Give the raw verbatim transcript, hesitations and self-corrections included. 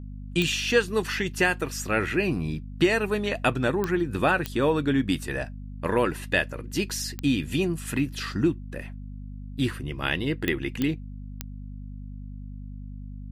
Исчезнувший театр сражений первыми обнаружили два археолога-любителя — Рольф Петер Дикс и Винфрид Шлютте. Их внимание привлекли